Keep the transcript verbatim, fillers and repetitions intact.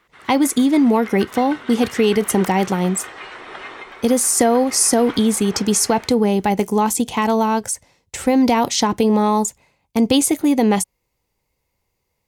I was even more grateful we had created some guidelines. It is so, so easy to be swept away by the glossy catalogs, trimmed-out shopping malls, and basically the mess